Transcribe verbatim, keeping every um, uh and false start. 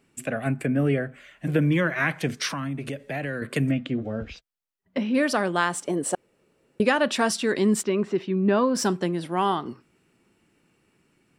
that are unfamiliar, and the mere act of trying to get better can make you worse. Here's our last insight. You got to trust your instincts if you know something is wrong.